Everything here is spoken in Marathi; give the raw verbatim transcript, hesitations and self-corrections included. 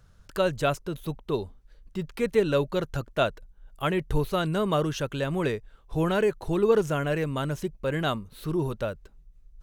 जितका जास्त चुकतो तितके ते लवकर थकतात आणि ठोसा न मारू शकल्यामुळे होणारे खोलवर जाणारे मानसिक परिणाम सुरू होतात.